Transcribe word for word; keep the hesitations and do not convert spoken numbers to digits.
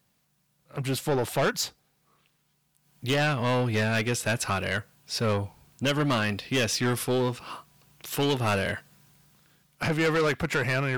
I'm just full of farts? Yeah, oh yeah, I guess that's hot air. So, never mind. Yes, you're full of full of hot air. Have you ever like put your hand on your